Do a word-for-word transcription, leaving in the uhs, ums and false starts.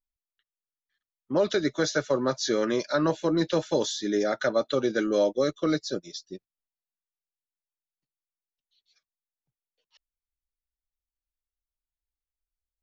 Molte di queste formazioni hanno fornito fossili a cavatori del luogo e collezionisti.